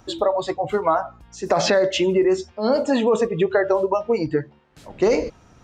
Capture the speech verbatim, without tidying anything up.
para você confirmar se está certinho o endereço antes de você pedir o cartão do Banco Inter, ok?